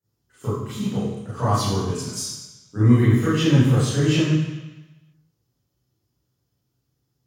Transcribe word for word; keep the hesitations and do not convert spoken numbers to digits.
for people across your business, removing friction and frustration,